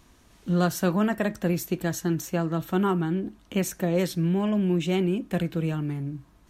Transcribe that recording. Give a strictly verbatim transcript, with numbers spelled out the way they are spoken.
La segona característica essencial del fenomen és que és molt homogeni territorialment.